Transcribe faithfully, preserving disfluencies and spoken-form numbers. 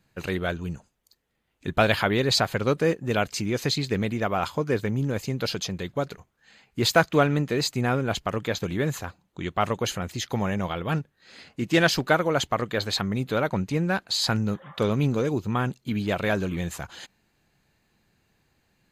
el rey Balduino. El padre Javier es sacerdote de la Archidiócesis de Mérida-Badajoz desde mil novecientos ochenta y cuatro y está actualmente destinado en las parroquias de Olivenza, cuyo párroco es Francisco Moreno Galván, y tiene a su cargo las parroquias de San Benito de la Contienda, Santo Domingo de Guzmán y Villarreal de Olivenza.